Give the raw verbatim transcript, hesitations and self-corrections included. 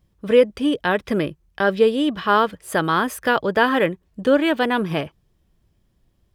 वृद्धि अर्थ में अव्ययीभाव समास का उदाहरण दुर्यवनम् है।